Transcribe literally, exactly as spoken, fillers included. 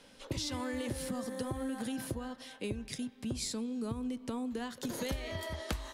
Chant l'effort dans le griffoir et une creepy song en étendard qui fait